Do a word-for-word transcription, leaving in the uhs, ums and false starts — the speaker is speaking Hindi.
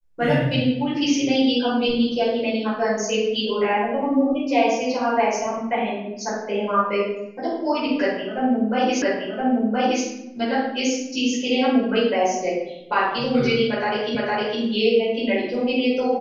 मतलब हम्म। बिल्कुल किसी ने ये कंप्लेन नहीं किया कि नहीं यहाँ पे अनसेफ फील हो रहा है। मतलब हम लोगों ने जैसे चाहा वैसे हम पहन सकते हैं वहां पे, मतलब कोई दिक्कत नहीं। मतलब मुंबई इस मतलब इस चीज के लिए ना मुंबई बेस्ट है। बाकी तो मुझे नहीं पता, लेकिन ये है कि लड़कियों के लिए तो